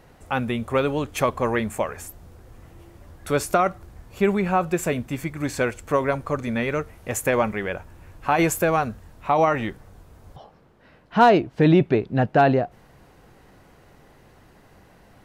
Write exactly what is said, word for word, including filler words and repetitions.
and the incredible Choco rainforest. To start, here we have the Scientific Research Program Coordinator, Esteban Rivera. Hi Esteban, how are you? Hi Felipe, Natalia.